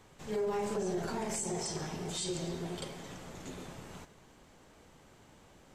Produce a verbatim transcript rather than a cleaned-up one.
Your wife was in a car accident tonight and she didn't make it.